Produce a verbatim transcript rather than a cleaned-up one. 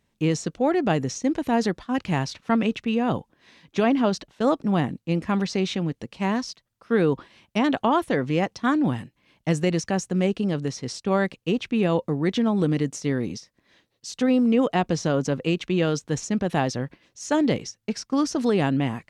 is supported by the Sympathizer podcast from H B O. Join host Philip Nguyen in conversation with the cast, crew, and author Viet Thanh Nguyen as they discuss the making of this historic H B O original limited series. Stream new episodes of H B O's The Sympathizer Sundays exclusively on Mac.